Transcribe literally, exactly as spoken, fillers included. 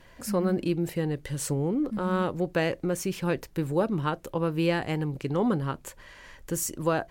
sondern eben für eine Person, mhm. äh, wobei man sich halt beworben hat, aber wer einem genommen hat, das war